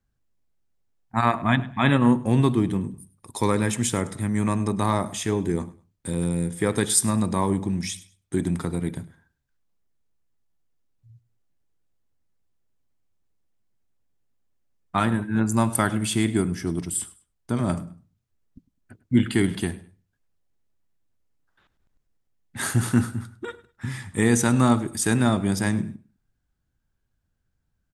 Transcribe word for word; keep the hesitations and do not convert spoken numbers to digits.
Ha, aynen, aynen onu, onu da duydum. Kolaylaşmış artık. Hem Yunan'da daha şey oluyor. E, fiyat açısından da daha uygunmuş duyduğum kadarıyla. Aynen, en azından farklı bir şehir görmüş oluruz. Değil mi? Ülke ülke. E sen ne yap sen ne yapıyorsun? Sen